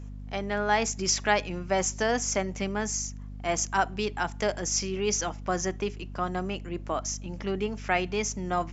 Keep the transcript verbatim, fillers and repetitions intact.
Analysts described investor sentiments as upbeat after a series of positive economic reports including Friday's